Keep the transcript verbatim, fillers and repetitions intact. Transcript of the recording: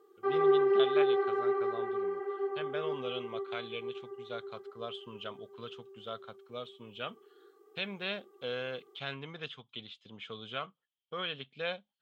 Win-win derler ya, kazan kazan durumu. Hem ben onların makalelerine çok güzel katkılar sunacağım, okula çok güzel katkılar sunacağım. Hem de e, kendimi de çok geliştirmiş olacağım. Böylelikle